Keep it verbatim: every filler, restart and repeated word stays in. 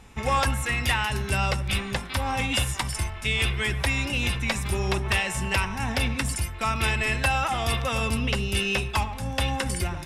Once and I love you twice. Everything it is both as nice. Come and love me, alright.